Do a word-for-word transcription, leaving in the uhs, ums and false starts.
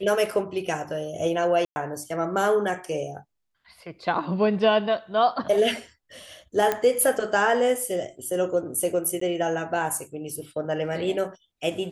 Il nome è complicato, è, è in hawaiano, si chiama Mauna Kea. Sì, ciao, buongiorno. No, E l- L'altezza totale, se, se lo con- se consideri dalla base, quindi sul fondale sì, marino, è di